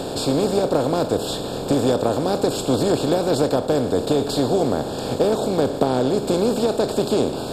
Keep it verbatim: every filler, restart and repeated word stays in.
Συνή διαπραγμάτευση, τη διαπραγμάτευση του δύο χιλιάδες δεκαπέντε και εξηγούμε, έχουμε πάλι την ίδια τακτική.